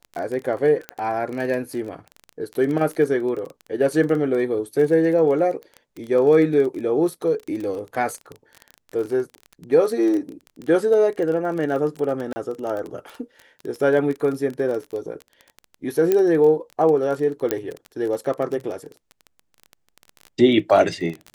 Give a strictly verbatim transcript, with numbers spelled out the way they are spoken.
a ese café a darme allá encima. Estoy más que seguro. Ella siempre me lo dijo, usted se llega a volar y yo voy y lo, y lo busco y lo casco. Entonces, yo sí, yo sí sabía que no eran amenazas por amenazas, la verdad. Yo estaba ya muy consciente de las cosas. Y usted sí se llegó a volar así del colegio, se llegó a escapar de clases. Sí, parce.